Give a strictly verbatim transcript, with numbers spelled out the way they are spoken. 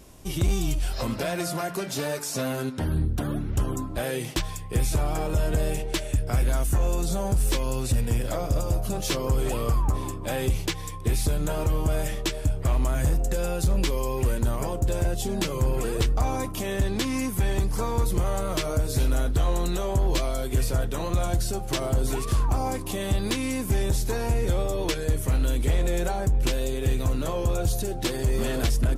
I'm bad as Michael Jackson. Hey, it's a holiday. I got foes on foes and they out of control, yeah. Hey, this another way. All my hit does on go and I hope that you know it. I can't even close my eyes and I don't know why. I guess I don't like surprises. I can't even stay away from the game that I play. They gon' know us today. Man, I snuck